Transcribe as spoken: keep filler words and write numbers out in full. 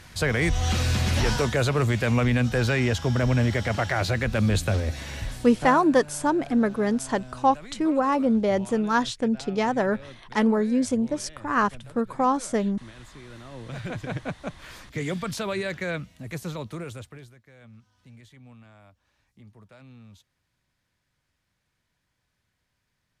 S'ha agraït. I en tot cas aprofitem l'avinentesa i escombrem una mica cap a casa, que també està bé. We found that some immigrants had caulked two wagon beds and lashed them together and were using this craft for crossing. Que jo em pensava ja que a aquestes altures, després de que tinguéssim una important...